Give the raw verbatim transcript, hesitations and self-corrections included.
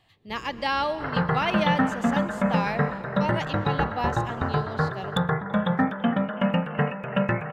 Naa daw ni bayad sa Sunstar para ipalabas ang news karon.